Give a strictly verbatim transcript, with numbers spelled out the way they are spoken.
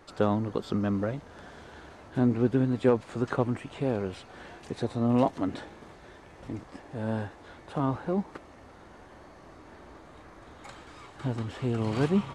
Stone, I've got some membrane, and we're doing the job for the Coventry carers. It's at an allotment in uh, Tile Hill. Adam's here already.